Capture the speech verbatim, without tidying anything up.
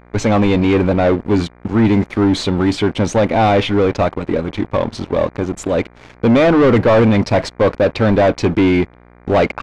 focusing on the Aeneid, and then I was reading through some research, and it's like, ah, I should really talk about the other two poems as well, because it's like, the man wrote a gardening textbook that turned out to be, like,